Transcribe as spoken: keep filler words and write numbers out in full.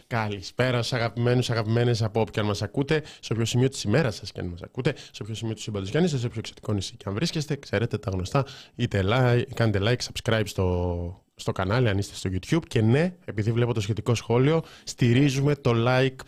Καλησπέρα στους αγαπημένους, αγαπημένες από όποιον μας ακούτε, σε όποιο σημείο της ημέρας σας και αν μας ακούτε, σε όποιο σημείο του σύμπαντος κι αν είστε, σε όποιο εξωτικό νησί και αν βρίσκεστε, ξέρετε τα γνωστά, είτε like, κάντε like, subscribe στο, στο κανάλι αν είστε στο YouTube και ναι, επειδή βλέπω το σχετικό σχόλιο, στηρίζουμε το like